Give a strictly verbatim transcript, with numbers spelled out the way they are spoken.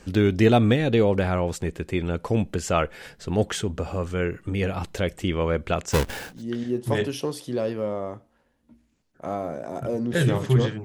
Du delar med dig av det här avsnittet till dina kompisar som också behöver mer attraktiva webbplatser. Il y a de fortes chances qu'il arrive à, à, à nous suivre.